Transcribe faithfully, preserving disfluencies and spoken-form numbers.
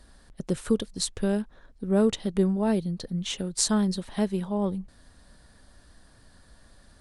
At the foot of the spur, the road had been widened and showed signs of heavy hauling.